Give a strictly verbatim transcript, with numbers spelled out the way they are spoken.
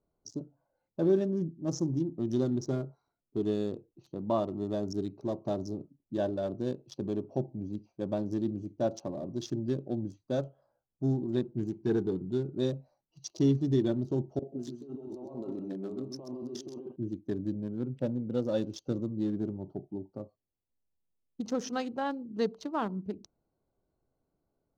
Ya, böyle, ni nasıl diyeyim? Önceden mesela, böyle, işte, bar ve benzeri club tarzı yerlerde, işte, böyle, pop müzik ve benzeri müzikler çalardı. Şimdi o müzikler bu rap müziklere döndü ve hiç keyifli değil. Ben mesela o pop müzikleri o zaman da dinlemiyordum. Şu anda da, işte, o rap müzikleri dinlemiyorum. Kendimi biraz ayrıştırdım diyebilirim o topluluktan. Hiç hoşuna giden rapçi var mı peki?